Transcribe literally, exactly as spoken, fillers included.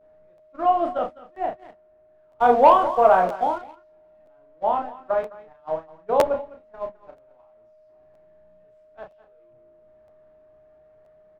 It throws a fit. I want what I want, and I want it right now, and nobody can tell me otherwise, especially